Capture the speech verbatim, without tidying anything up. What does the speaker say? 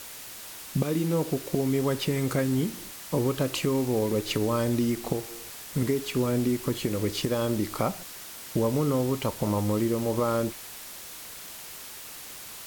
balina okukuumibwa kyenkanyi obutatyoboolwa kiwandiiko ng'ekiwandiiko kino bwe kirambika wamu n'obutakoma muliro mu bantu.